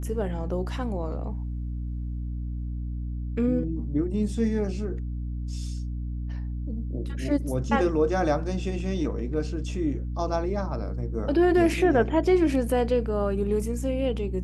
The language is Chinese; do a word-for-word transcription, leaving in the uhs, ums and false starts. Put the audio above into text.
基本上都看过了。嗯，《流金岁月》是，我就是我我记得罗嘉良跟轩轩有一个是去澳大利亚的那个，对对对，是的，他这就是在这个《流金岁月》这个